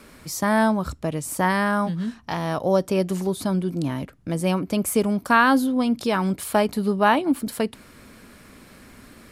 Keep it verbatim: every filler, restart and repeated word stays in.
a reparação uhum. uh, ou até a devolução do dinheiro. Mas é, tem que ser um caso em que há um defeito do bem, um defeito